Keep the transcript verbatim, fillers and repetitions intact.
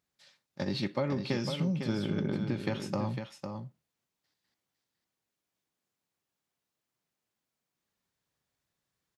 Heu, j'ai pas Heu, j'ai pas l'occasion l'occasion de de faire de de ça. faire ça.